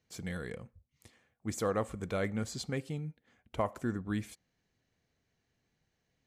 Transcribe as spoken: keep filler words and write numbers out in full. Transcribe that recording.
scenario. We start off with the diagnosis making, talk through the brief